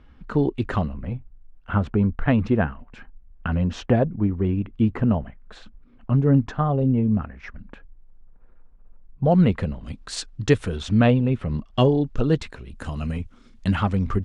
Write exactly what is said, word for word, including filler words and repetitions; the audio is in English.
Political economy has been painted out, and instead we read economics under entirely new management. Modern economics differs mainly from old political economy in having